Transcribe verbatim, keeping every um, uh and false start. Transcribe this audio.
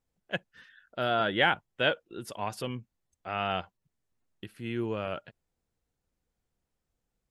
uh, yeah, that it's awesome. Uh, if you uh,